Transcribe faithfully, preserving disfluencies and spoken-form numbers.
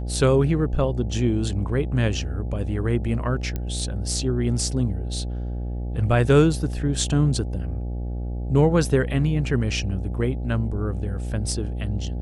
So he repelled the Jews in great measure by the Arabian archers and the Syrian slingers, and by those that threw stones at them, nor was there any intermission of the great number of their offensive engines.